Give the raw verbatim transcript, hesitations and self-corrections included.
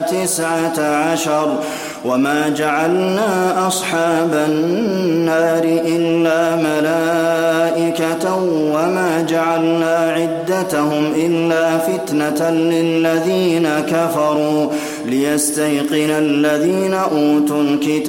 تسعة عشر وما جعلنا أصحاب النار إلا ملائكة وما جعلنا عدتهم إلا فتنة للذين كفروا ليستيقن الذين أوتوا الكتاب